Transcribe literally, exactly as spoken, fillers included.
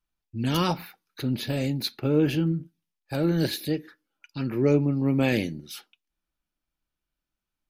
Naf contains Persian, Hellenistic and Roman remains.